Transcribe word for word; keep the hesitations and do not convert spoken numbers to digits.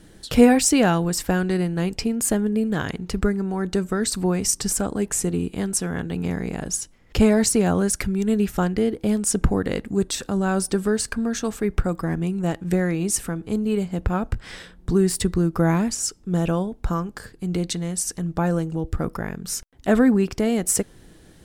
K R C L was founded in nineteen seventy-nine to bring a more diverse voice to Salt Lake City and surrounding areas. K R C L is community funded and supported, which allows diverse commercial-free programming that varies from indie to hip-hop, blues to bluegrass, metal, punk, indigenous, and bilingual programs. Every weekday at six